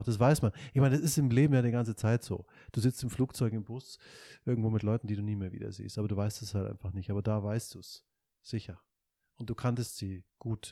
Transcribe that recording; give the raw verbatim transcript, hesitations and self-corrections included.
Das weiß man. Ich meine, das ist im Leben ja die ganze Zeit so. Du sitzt im Flugzeug, im Bus, irgendwo mit Leuten, die du nie mehr wieder siehst. Aber du weißt es halt einfach nicht. Aber da weißt du es. Sicher. Und du kanntest sie gut.